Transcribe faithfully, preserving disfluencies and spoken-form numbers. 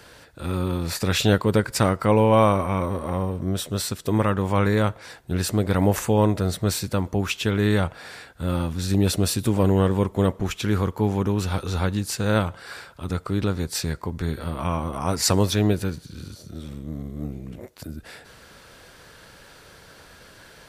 strašně jako tak cákalo a, a, a my jsme se v tom radovali a měli jsme gramofon, ten jsme si tam pouštěli a v zimě jsme si tu vanu na dvorku napouštěli horkou vodou z, z hadice a, a takovýhle věci. Jakoby. A, a, a samozřejmě te, te,